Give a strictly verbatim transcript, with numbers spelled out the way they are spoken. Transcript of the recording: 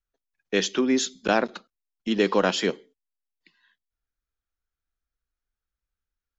Estudis d'Art i Decoració.